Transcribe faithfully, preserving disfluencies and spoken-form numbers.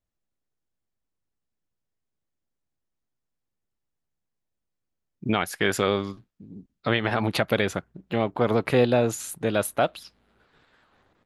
No, es que eso a mí me da mucha pereza. Yo me acuerdo que de las de las tabs,